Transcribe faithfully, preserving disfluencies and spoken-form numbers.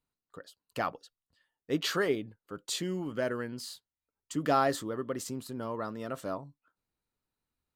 Chris, Cowboys. They trade for two veterans, two guys who everybody seems to know around the N F L.